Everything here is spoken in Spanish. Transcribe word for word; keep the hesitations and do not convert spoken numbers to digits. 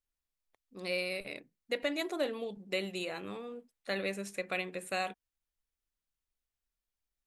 Eh, dependiendo del mood del día, ¿no? Tal vez este, para empezar.